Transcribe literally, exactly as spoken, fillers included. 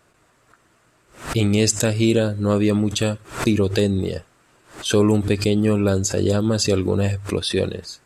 En esta gira no había mucha pirotecnia, solo un pequeño lanzallamas y algunas explosiones.